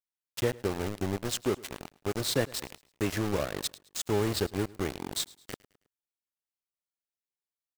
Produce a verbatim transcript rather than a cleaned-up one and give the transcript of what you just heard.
Check the link in the description for the sexy, visualized stories of your dreams.